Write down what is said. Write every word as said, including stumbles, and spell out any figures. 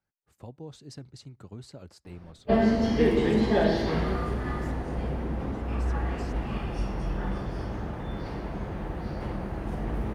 Phobos ist ein bisschen größer als Deimos.